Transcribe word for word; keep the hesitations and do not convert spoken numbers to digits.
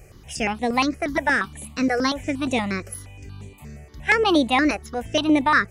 Measure the length of the box and the length of the donuts. How many donuts will fit in the box?